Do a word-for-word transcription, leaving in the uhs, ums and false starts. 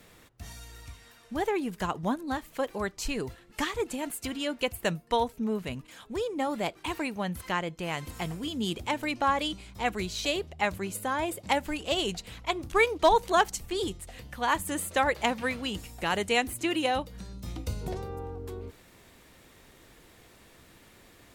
Whether you've got one left foot or two, Gotta Dance Studio gets them both moving. We know that everyone's gotta dance, and we need every body, every shape, every size, every age, and bring both left feet. Classes start every week. Gotta Dance Studio.